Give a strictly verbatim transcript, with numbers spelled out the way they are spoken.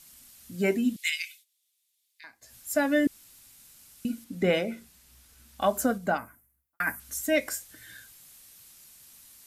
Yedi de at seven, de, also da at six.